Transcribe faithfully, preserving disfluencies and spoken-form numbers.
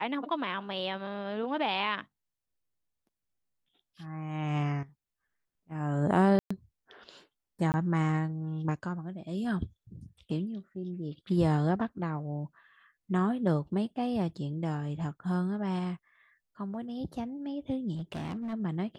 Tại nó không có màu mè mà luôn á bà. À, trời ơi, trời mà bà coi mà có để ý không? Kiểu như phim Việt bây giờ á, bắt đầu nói được mấy cái à, chuyện đời thật hơn á ba, không có né tránh mấy thứ nhạy cảm nữa mà nói